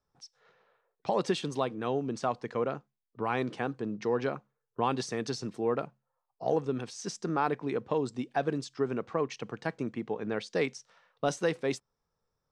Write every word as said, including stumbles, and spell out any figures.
Politicians like Noem in South Dakota, Brian Kemp in Georgia, Ron DeSantis in Florida, all of them have systematically opposed the evidence-driven approach to protecting people in their states, lest they face